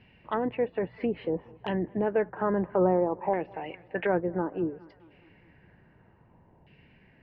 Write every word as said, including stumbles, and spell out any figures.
Onchocerciasis, another common filarial parasite. The drug is not used.